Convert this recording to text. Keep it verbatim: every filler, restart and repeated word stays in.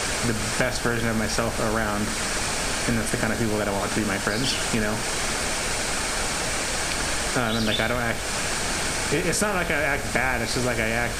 the best version of myself around, and that's the kind of people that I want to be my friends, you know. Um, and like I don't act. It, it's not like I act bad. It's just like I act